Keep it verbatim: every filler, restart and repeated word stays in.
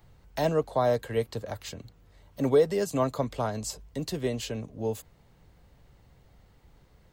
and require corrective action. And where there is non-compliance, intervention will